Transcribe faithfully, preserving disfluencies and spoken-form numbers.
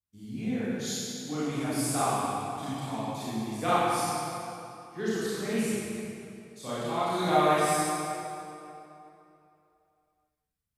years when we have stopped to talk to these guys. Here's what's crazy. So I talked to the guys.